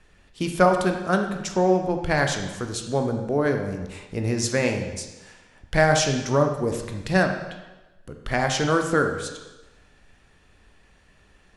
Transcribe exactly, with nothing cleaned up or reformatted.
He felt an uncontrollable passion for this woman boiling in his veins, passion drunk with contempt, but passion or thirst.